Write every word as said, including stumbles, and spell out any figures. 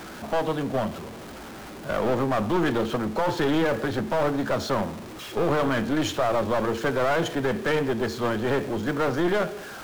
A pauta do encontro. É, houve uma dúvida sobre qual seria a principal reivindicação. Ou realmente listar as obras federais que dependem de decisões de recursos de Brasília,